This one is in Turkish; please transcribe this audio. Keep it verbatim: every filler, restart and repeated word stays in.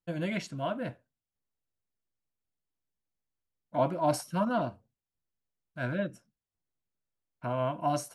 Öne geçtim abi. Abi Astana. Evet. Tamam.